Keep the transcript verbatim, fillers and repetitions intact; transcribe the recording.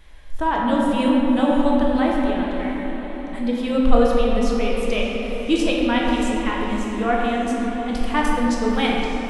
Thought no view, no hope in life beyond her. And if you oppose me in this great state, you take my peace and happiness in your hands, and cast them to the wind.